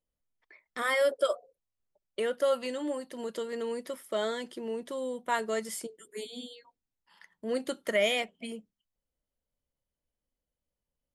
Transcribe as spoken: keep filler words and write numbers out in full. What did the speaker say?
Ah, eu tô, eu tô ouvindo muito, muito, ouvindo muito funk, muito pagode assim do Rio, muito trap.